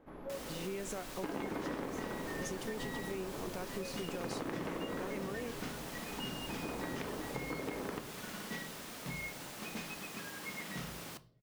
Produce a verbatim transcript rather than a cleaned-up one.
Dias alternativos. Recentemente eu tive em contato com estudiosos da Alemanha.